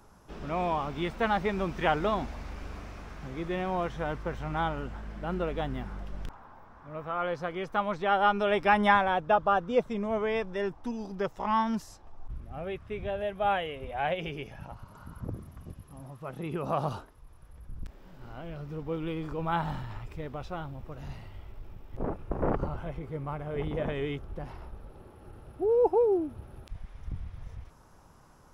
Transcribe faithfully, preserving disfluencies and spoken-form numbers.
Bueno, aquí están haciendo un triatlón. Aquí tenemos al personal dándole caña. Bueno, chavales, aquí estamos ya dándole caña a la etapa diecinueve del Tour de France. La Vística del Valle, ahí. Vamos para arriba. Hay otro pueblico más que pasamos por ahí. Ay, qué maravilla de vista. Uh-huh.